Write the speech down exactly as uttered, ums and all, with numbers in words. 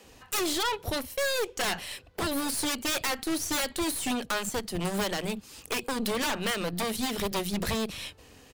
Et j'en profite pour vous souhaiter à tous et à tous une, en cette nouvelle année, et au-delà même, de vivre et de vibrer